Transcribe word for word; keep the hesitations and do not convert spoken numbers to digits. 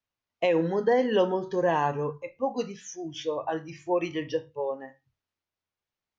È un modello molto raro e poco diffuso al di fuori del Giappone.